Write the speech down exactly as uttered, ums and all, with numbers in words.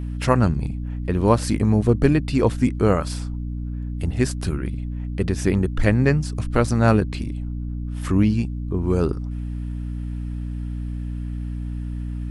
astronomy, it was the immovability of the Earth. In history, it is the independence of personality, free will.